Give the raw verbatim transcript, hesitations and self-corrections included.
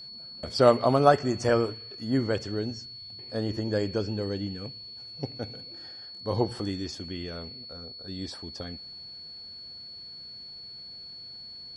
So I'm unlikely to tell you veterans anything that it doesn't already know. But hopefully this will be a, a, a useful time.